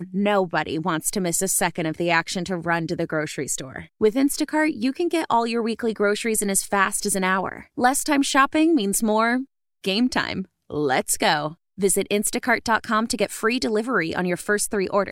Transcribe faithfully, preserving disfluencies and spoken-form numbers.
Nobody wants to miss a second of the action to run to the grocery store. With Instacart, you can get all your weekly groceries in as fast as an hour. Less time shopping means more game time. Let's go. Visit instacart dot com to get free delivery on your first three orders.